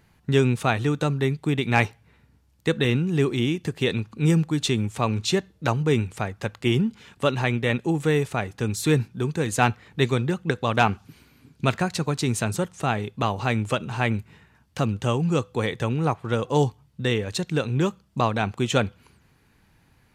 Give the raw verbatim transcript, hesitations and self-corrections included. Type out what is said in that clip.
nhưng phải lưu tâm đến quy định này. Tiếp đến, lưu ý thực hiện nghiêm quy trình phòng chiết, đóng bình phải thật kín, vận hành đèn u vê phải thường xuyên, đúng thời gian để nguồn nước được bảo đảm. Mặt khác, trong quá trình sản xuất phải bảo hành vận hành thẩm thấu ngược của hệ thống lọc rờ o để chất lượng nước bảo đảm quy chuẩn.